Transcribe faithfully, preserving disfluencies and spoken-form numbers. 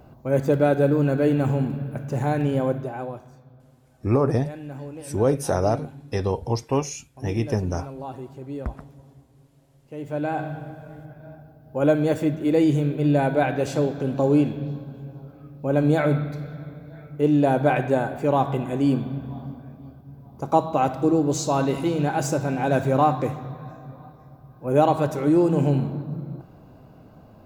Lore, zuhaitz adar edo ostoz egiten da. ولم يفد إليهم إلا بعد شوق طويل ولم يعد إلا بعد فراق أليم تقطعت قلوب الصالحين أسفا على فراقه وذرفت عيونهم